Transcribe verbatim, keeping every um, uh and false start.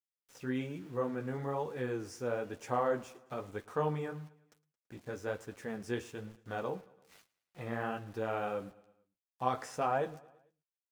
Three, Roman numeral, is uh, the charge of the chromium, because that's a transition metal. And uh, oxide